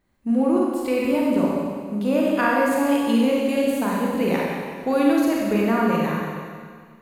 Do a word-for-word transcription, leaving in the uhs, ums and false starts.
ᱢᱩᱲᱩᱫ ᱥᱴᱮᱰᱤᱭᱟᱢ ᱫᱚ ᱜᱮᱞ ᱟᱨᱮ ᱥᱟᱭ ᱤᱨᱟᱹᱞ ᱜᱮᱞ ᱥᱟᱹᱦᱤᱛ ᱨᱮᱭᱟᱜ ᱯᱳᱭᱞᱳ ᱥᱮᱫ ᱵᱮᱱᱟᱣ ᱞᱮᱱᱟ ᱾